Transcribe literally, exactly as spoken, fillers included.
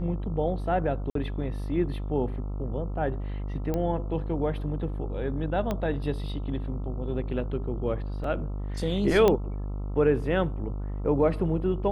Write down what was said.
muito bom, sabe? Atores conhecidos, pô, eu fico com vontade. Se tem um ator que eu gosto muito, eu, me dá vontade de assistir aquele filme por conta daquele ator que eu gosto, sabe? Sim, Eu, sim. por exemplo, eu gosto muito do Tom